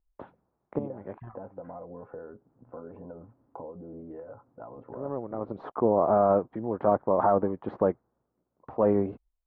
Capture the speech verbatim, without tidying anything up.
Yeah, that's the Modern Warfare version of Call of Duty. Yeah, that was rough. I remember when I was in school, uh, people were talking about how they would just like play